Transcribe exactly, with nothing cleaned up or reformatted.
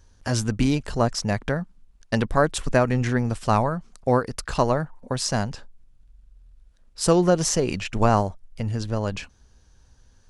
As the bee collects nectar and departs without injuring the flower or its color or scent, so let a sage dwell in his village.